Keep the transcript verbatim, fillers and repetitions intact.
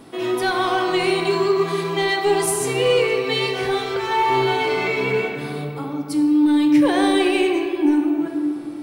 Darling, you never see me complain. I'll do my crying in the rain.